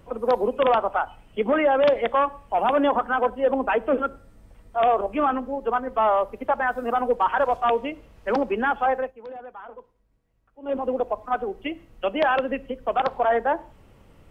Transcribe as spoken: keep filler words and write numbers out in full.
गुरुत्व देवा कथा किभली भाव एक अभावन घटना घटी दायित्व रोगी मान जो चिकित्सा आसको बाहर बसा हो बिना सहायता किभली भाव बाहर को गोटे प्रश्न उठुची जदि यार ठीक तदारख कराइटा